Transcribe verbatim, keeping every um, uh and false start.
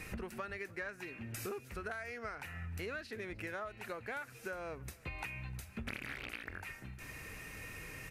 תרופה נגד גזים. אופס, תודה אמא. אמא שלי מכירה אותי כל כך טוב.